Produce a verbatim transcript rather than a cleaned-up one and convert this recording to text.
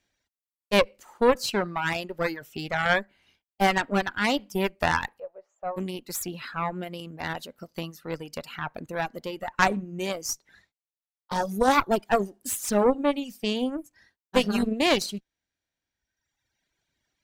it puts your mind where your feet are. And when I did that, it was so neat to see how many magical things really did happen throughout the day that I missed a lot, like a, so many things that uh-huh. you miss. You